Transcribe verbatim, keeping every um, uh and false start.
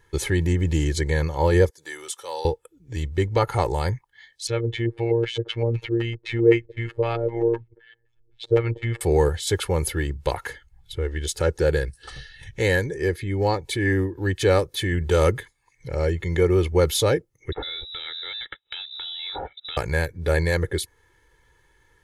the three D V Ds. Again, all you have to do is call the Big Buck hotline, seven two four, six one three, two eight two five or seven two four, six one three, buck. So if you just type that in. And if you want to reach out to Doug, uh, you can go to his website, which is dynamic